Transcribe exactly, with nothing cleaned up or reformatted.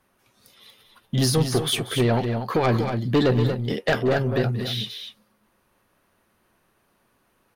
Ils ont pour suppléants Coralie Bellamy et Erwan Bernet.